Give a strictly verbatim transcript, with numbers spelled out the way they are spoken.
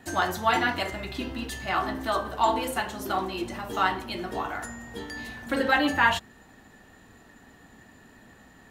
ones, why not get them a cute beach pail and fill it with all the essentials they'll need to have fun in the water? For the Bunny Fashion